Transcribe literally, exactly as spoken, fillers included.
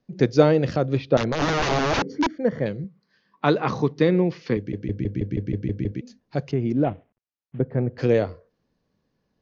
תזין אחד ושתיים. אני לפניכם על אחותנו פבי, הקהילה בקנקריה.